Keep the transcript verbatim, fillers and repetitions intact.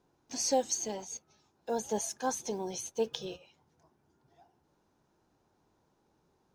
The surfaces, it was disgustingly sticky.